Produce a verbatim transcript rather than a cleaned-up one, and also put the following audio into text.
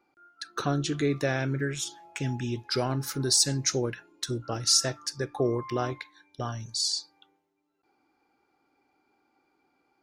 The conjugate diameters can be drawn from the centroid to bisect the chord-like lines.